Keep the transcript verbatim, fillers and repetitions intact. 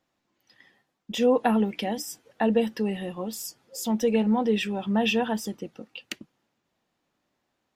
João Arlaucas, Alberto Herreros sont également des joueurs majeurs à cette époque.